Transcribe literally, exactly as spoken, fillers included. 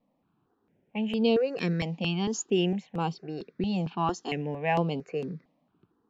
Engineering and maintenance teams must be reinforced and morale maintained.